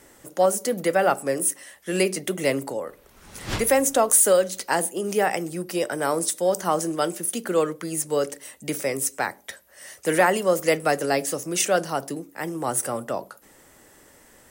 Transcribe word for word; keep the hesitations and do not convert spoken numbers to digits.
Positive developments related to Glencore. Defence stocks surged as India and U K announced four thousand one hundred fifty crore rupees worth defence pact. The rally was led by the likes of Mishra Dhatu and Mazagon Dock.